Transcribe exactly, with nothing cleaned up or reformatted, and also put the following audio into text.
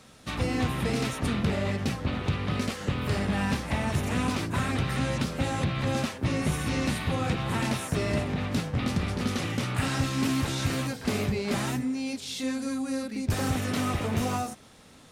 Sugar will be bouncing off the walls.